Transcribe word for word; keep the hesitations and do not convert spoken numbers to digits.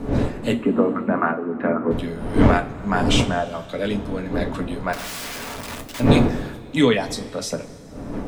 Egy-két dolgot nem árult el, hogy ő, ő már más merre akar elindulni, meg hogy ő már tenni. Jól játszotta a szerep.